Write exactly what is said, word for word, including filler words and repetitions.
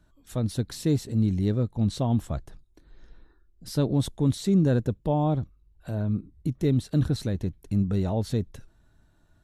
van sukses in die lewe kon saamvat, sou ons kon sien dat dit 'n paar um, items ingesluit het en behels het